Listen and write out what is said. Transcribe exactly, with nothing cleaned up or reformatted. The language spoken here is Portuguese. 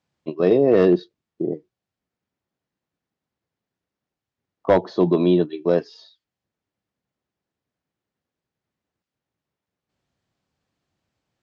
Inglês? Qual que é o seu domínio do inglês?